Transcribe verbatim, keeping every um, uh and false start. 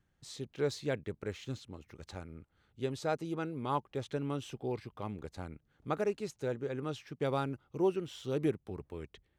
Stress یا depressions منٛز چھُ گژھان ییٚمہِ ساتہٕ یِمن ماک ٹیسٹن منٛز سکور چھُ کم گژھان مگر أکِس طٲلبِ علمَس چھُ پٮ۪وان روزُن صٲبِر پوٗرٕ پٲٹھۍ۔